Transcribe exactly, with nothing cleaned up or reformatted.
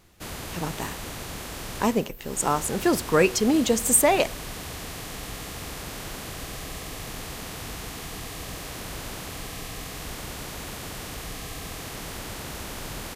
How about that? I think it feels awesome. It feels great to me just to say it.